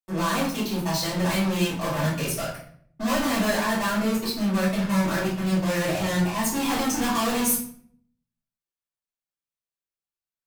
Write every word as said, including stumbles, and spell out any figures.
live teaching session that I'm leading over on Facebook. More than ever, our boundaries between work and home are becoming blurred, and as we head into the holidays,